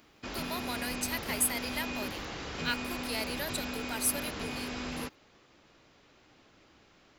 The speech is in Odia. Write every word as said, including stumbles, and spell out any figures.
ତୁମ ମନଇଚ୍ଛା ଖାଇସାରିଲା ପରେ ଆଖୁ କିଆରୀର ଚତୁଃପାର୍ଶ୍ୱରେ ବୁଲି